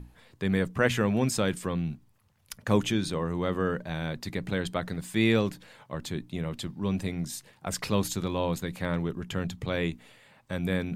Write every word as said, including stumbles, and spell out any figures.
They may have pressure on one side from coaches or whoever uh, to get players back in the field, or to you know to run things as close to the law as they can with return to play. And then